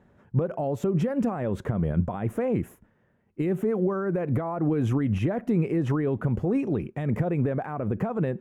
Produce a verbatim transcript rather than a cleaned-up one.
but also Gentiles come in by faith. If it were that God was rejecting Israel completely and cutting them out of the covenant,